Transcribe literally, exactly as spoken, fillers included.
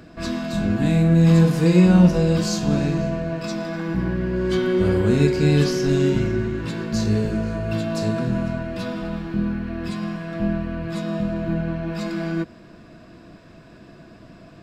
To make me feel this way, what a wicked thing to do.